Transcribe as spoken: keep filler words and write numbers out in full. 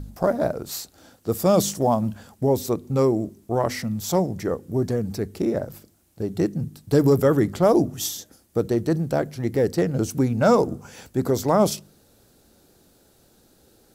prayers. The first one was that no Russian soldier would enter Kiev. They didn't. They were very close, but they didn't actually get in, as we know, because last